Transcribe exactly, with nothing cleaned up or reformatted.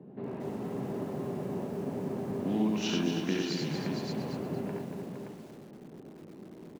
Лучшие песни.